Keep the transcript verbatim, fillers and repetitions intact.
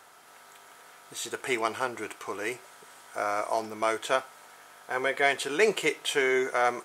This is the P one hundred pulley uh, on the motor, and we're going to link it to um,